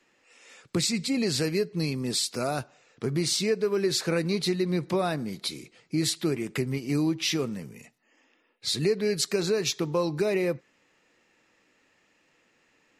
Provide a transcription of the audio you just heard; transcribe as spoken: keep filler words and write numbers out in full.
Посетили заветные места, побеседовали с хранителями памяти, историками и учеными. Следует сказать, что Болгария